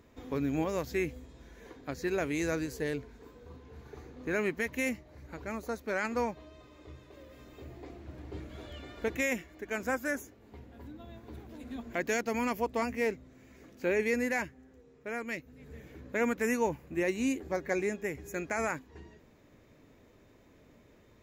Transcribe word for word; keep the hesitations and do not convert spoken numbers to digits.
Pues ni modo, así. Así es la vida, dice él. Mira mi Peque, acá nos está esperando. Peque, ¿te cansaste? Ahí te voy a tomar una foto, Ángel. Se ve bien, mira. Espérame. Espérame, te digo. De allí para el caliente, sentada.